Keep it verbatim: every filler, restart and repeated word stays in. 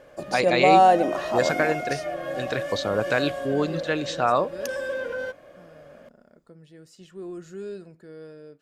Ahí, ahí, ahí voy a sacar en tres, en tres cosas. Ahora está el jugo industrializado. Comme j'ai aussi joué au jeu, donc